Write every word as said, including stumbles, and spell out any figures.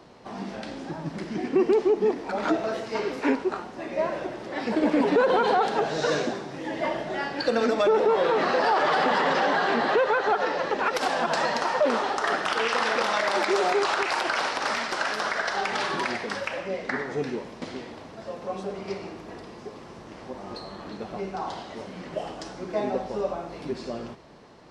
Ito naman naman. So from the beginning, okay, now you can observe one thing.